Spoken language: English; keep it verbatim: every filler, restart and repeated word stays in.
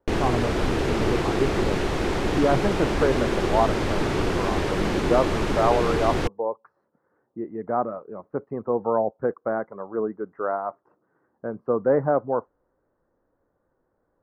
Yeah, I think this trade makes a lot of sense for Toronto. I mean, you've got some salary off the books. You, you got a you know, fifteenth overall pick back and a really good draft. And so they have more